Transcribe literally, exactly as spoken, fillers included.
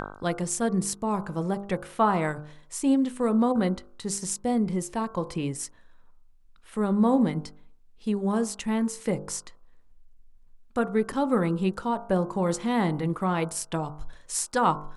like a sudden spark of electric fire, seemed for a moment to suspend his faculties. For a moment, he was transfixed. But recovering, he caught Belcour's hand and cried, "Stop! Stop!